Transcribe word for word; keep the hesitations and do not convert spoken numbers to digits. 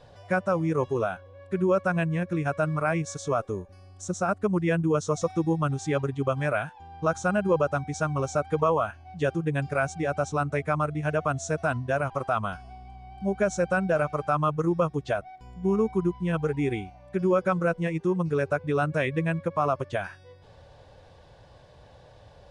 kata Wiro pula. Kedua tangannya kelihatan meraih sesuatu. Sesaat kemudian dua sosok tubuh manusia berjubah merah, laksana dua batang pisang melesat ke bawah, jatuh dengan keras di atas lantai kamar di hadapan setan darah pertama. Muka setan darah pertama berubah pucat. Bulu kuduknya berdiri. Kedua kamratnya itu menggeletak di lantai dengan kepala pecah.